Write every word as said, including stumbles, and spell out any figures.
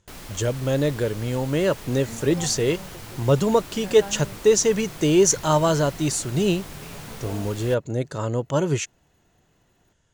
जब मैंने गर्मियों में अपने फ्रिज से मधुमक्खी के छत्ते से भी तेज आवाज आती सुनी तो मुझे अपने कानों पर विश्वास